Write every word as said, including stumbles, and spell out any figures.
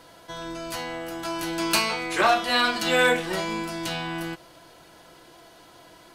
Drop down the dirt lane,